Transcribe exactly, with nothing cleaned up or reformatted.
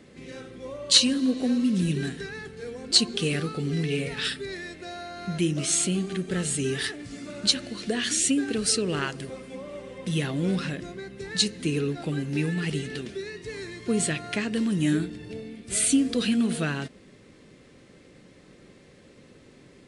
Te amo como menina, te quero como mulher. Dê-me sempre o prazer de acordar sempre ao seu lado e a honra de tê-lo como meu marido, pois a cada manhã sinto renovado